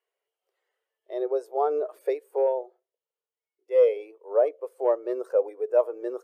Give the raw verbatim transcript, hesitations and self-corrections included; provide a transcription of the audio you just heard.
And it was one fateful day, right before Mincha. We would daven Mincha